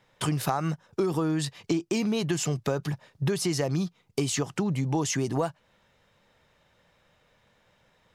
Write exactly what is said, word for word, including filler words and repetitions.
être une femme heureuse et aimée de son peuple, de ses amis et surtout du beau Suédois.